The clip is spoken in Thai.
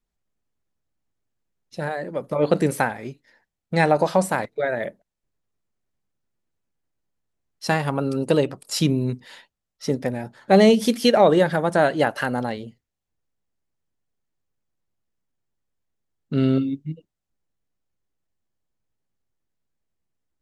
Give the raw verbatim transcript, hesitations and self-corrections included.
ใช่แบบเราเป็นคนตื่นสายงานเราก็เข้าสายด้วยแหละ ใช่ครับมันก็เลยแบบชินชินไปแล้วแล้วนี้คิดคิดออกหรือยังครับว่าจะอยากทานอะไรอืม